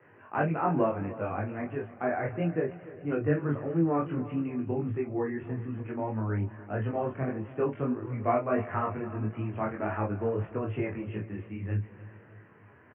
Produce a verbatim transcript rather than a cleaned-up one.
I'm I'm loving it though. I mean, I just I, I think that you know Denver's only lost to a team named the Golden State Warriors since losing Jamal Murray. Uh, Jamal's kind of instilled some revitalized confidence in the team, talking about how the goal is still a championship this season.